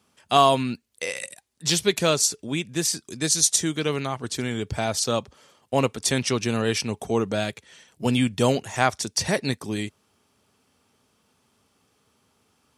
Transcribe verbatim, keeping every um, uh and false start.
Um, just because we this this is too good of an opportunity to pass up on a potential generational quarterback when you don't have to technically